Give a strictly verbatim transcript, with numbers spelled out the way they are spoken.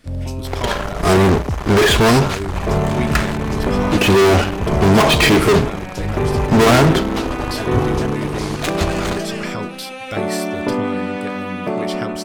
and this one, which is a, a much cheaper brand. It's helped base the time, which helps